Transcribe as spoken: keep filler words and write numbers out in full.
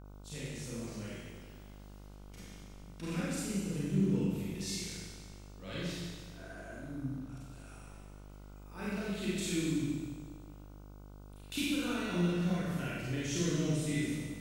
Change someone's mind. When I was staying for the new movie this year, right? Um, I'd like you to keep an eye on the car flag to make sure no one steals them.